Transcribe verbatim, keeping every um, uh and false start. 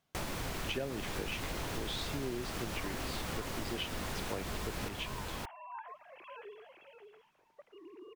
Jellyfish cause serious injuries, the physician explained to the patient.